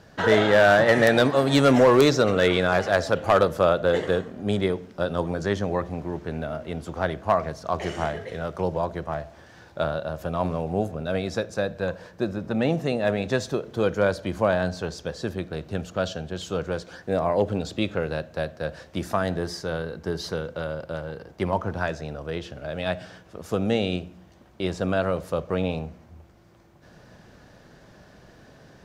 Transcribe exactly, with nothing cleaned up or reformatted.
They, uh, and then even more recently, you know, as, as a part of uh, the, the media uh, organization working group in, uh, in Zuccotti Park, it's Occupy, you know, global Occupy uh, phenomenal movement. I mean, it's that, that uh, the, the, the main thing, I mean, just to, to address, before I answer specifically Tim's question, just to address, you know, our opening speaker that, that uh, defined this, uh, this uh, uh, democratizing innovation. Right? I mean, I, for me, it's a matter of uh, bringing